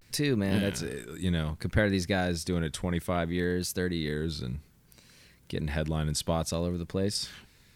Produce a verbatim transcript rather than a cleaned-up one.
too, man. Yeah. That's, you know, compared to these guys doing it twenty-five years, thirty years, and getting headlining spots all over the place.